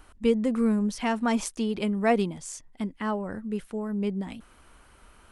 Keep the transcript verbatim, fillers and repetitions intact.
Bid the grooms have my steed in readiness an hour before midnight.